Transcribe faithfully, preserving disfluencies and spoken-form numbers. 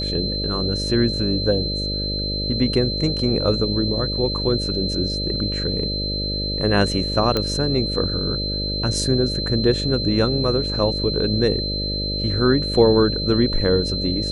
action and on the series of events, he began thinking of the remarkable coincidences they betrayed. And as he thought of sending for her, as soon as the condition of the young mother's health would admit, he hurried forward the repairs of the